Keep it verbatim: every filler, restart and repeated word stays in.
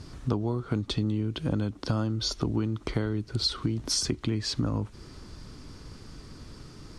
The war continued, and at times the wind carried the sweet, sickly smell of